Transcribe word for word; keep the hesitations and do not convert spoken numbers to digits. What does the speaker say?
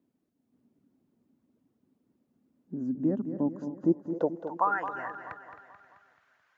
Sberbox, ты тупая.